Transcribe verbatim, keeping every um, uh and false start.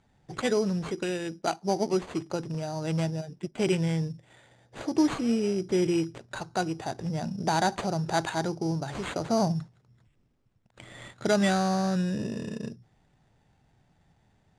새로운 음식을 마- 먹어볼 수 있거든요. 왜냐면 이태리는 소도시들이 각각이 다 그냥 나라처럼 다 다르고 맛있어서 그러면